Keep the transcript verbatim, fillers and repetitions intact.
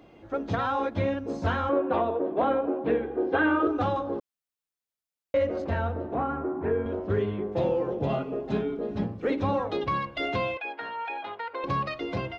From Chow again, sound off, one, two, sound off. It's count, one, two, three, four, one, two, three, four.